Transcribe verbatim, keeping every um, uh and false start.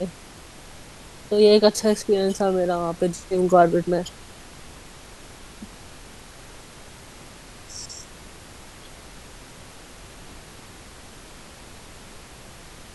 तो ये एक अच्छा एक्सपीरियंस था मेरा वहाँ पे जिम कॉर्बेट में।